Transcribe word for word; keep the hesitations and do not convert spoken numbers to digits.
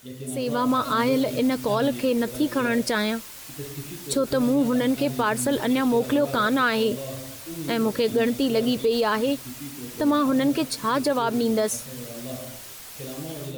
सेवा मां आयल इन कॉल खे नथी खणणु चाहियां छो त मूं हुननि खे पार्सल अञा मोकिलियो कान आहे ऐं मूंखे ॻणती लॻी पई आहे त मां हुननि खे छा जवाबु ॾींदसि।